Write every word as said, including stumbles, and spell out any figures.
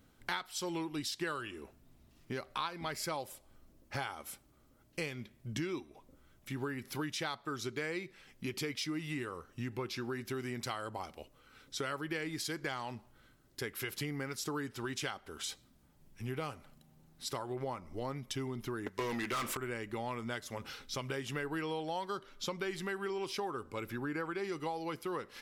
absolutely scare you. You know, I myself have and do. If you read three chapters a day, it takes you a year, you but you read through the entire Bible. So every day you sit down, take fifteen minutes to read three chapters, and you're done. Start with one, one, two, and three. Boom, you're done for today. Go on to the next one. Some days you may read a little longer. Some days you may read a little shorter. But if you read every day, you'll go all the way through it.